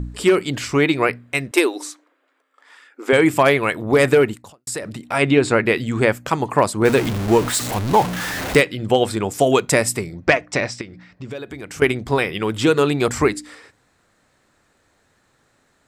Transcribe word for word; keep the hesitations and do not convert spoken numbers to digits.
here in trading, right, entails verifying, right, whether the concept, the ideas, right, that you have come across, whether it works or not. That involves, you know, forward testing, back testing, developing a trading plan, you know, journaling your trades.